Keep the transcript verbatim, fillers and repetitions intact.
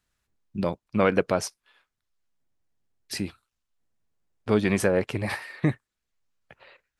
No, Nobel de Paz. Sí, no, yo ni sabía quién era.